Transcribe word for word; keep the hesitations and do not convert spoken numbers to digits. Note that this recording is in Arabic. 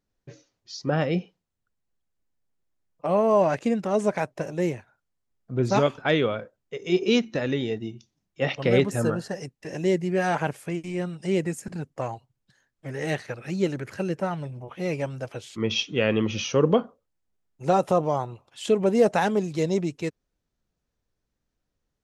اسمها ايه؟ اه اكيد انت قصدك على التقلية. بالظبط، صح. ايوه. ايه ايه التقلية دي؟ ايه والله حكايتها بص يا ما؟ باشا، التقلية دي بقى حرفيا هي دي سر الطعم. من الاخر هي اللي بتخلي طعم الملوخية جامدة فشخ. مش يعني مش الشوربة؟ لا طبعا الشوربة دي عامل جانبي كده.